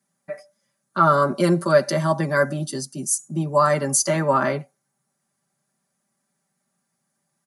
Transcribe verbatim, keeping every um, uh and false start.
um, input to helping our beaches be, be wide and stay wide.